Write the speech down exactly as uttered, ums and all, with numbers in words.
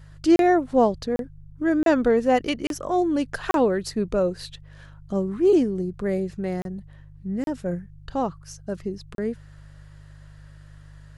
Dear Walter, remember that it is only cowards who boast. A really brave man never talks of his bravery.